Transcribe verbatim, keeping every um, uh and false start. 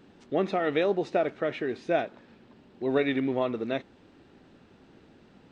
Once our available static pressure is set, we're ready to move on to the next.